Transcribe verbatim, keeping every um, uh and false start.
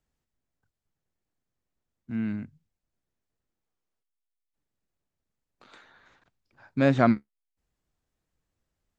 امم ماشي يا عم.